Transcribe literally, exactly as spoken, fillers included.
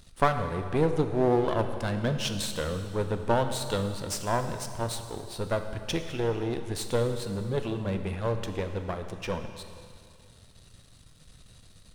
Finally, build the wall of dimension stone with the bond stones as long as possible, so that particularly the stones in the middle may be held together by the joints.